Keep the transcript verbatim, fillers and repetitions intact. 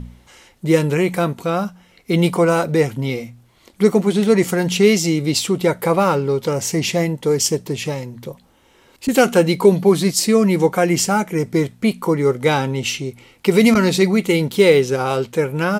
di André Camprat e Nicolas Bernier, due compositori francesi vissuti a cavallo tra Seicento e Settecento. Si tratta di composizioni vocali sacre per piccoli organici che venivano eseguite in chiesa, alternate